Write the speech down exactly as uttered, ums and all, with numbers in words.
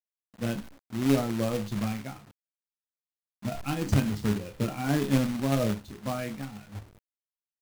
that we are loved by God. But I tend to forget that I am loved by God.